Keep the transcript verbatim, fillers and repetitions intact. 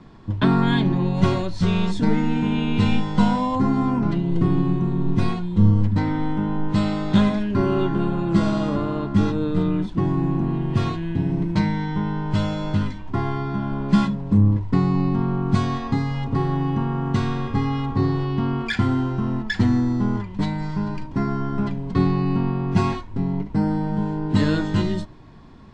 I know she's sweet for me under the lover's moon. Just